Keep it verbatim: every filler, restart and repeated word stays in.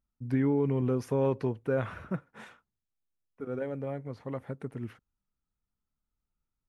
ديون والاقساط وبتاع. تبقى دايما دماغك مسحولة في حتة الف...